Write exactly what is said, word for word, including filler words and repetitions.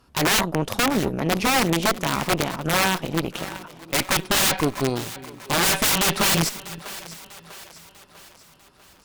Alors Gontran, le manager, lui jette un regard noir et lui déclare: écoute-moi, Coco, on va faire de toi une